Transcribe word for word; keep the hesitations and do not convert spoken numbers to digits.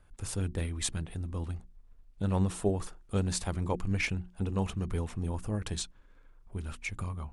The third day we spent in the building, and on the fourth, Ernest having got permission and an automobile from the authorities, we left Chicago.